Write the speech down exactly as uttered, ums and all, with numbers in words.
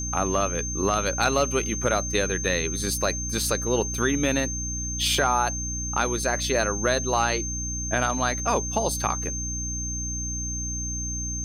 I love it. Love it. I loved what you put out the other day. It was just like just like a little three minute shot. I was actually at a red light and I'm like, oh, Paul's talking.